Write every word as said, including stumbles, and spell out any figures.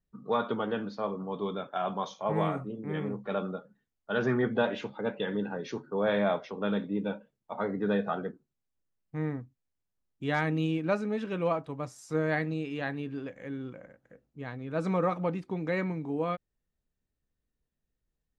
وقته مليان بسبب الموضوع ده، قاعد مع اصحابه امم قاعدين بيعملوا امم الكلام ده. فلازم يبدا يشوف حاجات يعملها، يشوف هوايه او شغلانه جديده او حاجه جديده يتعلمها. امم يعني لازم يشغل وقته، بس يعني يعني ال... ال... يعني لازم الرغبة دي تكون جاية من جواه.